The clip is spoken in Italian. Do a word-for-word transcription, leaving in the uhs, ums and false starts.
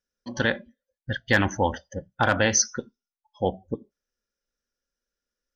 tre per pianoforte, arabesque, op.